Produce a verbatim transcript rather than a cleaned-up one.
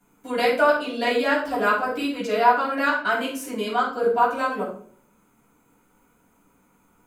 फुडें तो इल्लैया थलापथी विजया वांगडा आनीक सिनेमा करपाक लागलो.